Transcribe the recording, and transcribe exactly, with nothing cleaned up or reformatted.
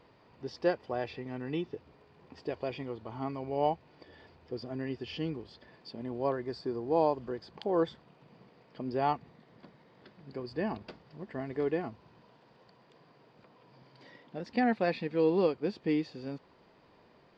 the step flashing underneath it. The step flashing goes behind the wall, goes underneath the shingles. So any water that gets through the wall, the breaks the pores, comes out, and goes down. We're trying to go down. Now this counter flashing, if you'll look, this piece is in